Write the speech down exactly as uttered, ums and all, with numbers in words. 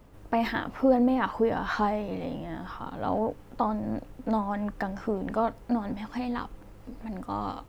ไปหาเพื่อนไม่อยากคุยกับใครอะไรเงี้ยค่ะแล้วตอนนอนกลางคืนก็นอนไม่ค่อยหลับมันก็